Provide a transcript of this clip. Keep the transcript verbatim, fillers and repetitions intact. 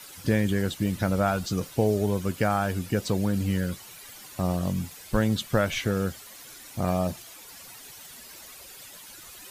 Danny Jacobs being kind of added to the fold of a guy who gets a win here, um, brings pressure. Uh,